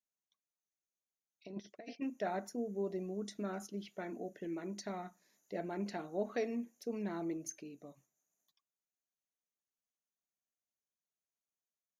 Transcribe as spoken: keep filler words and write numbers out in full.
Entsprechend dazu wurde mutmaßlich beim Opel Manta der Manta Rochen zum Namensgeber.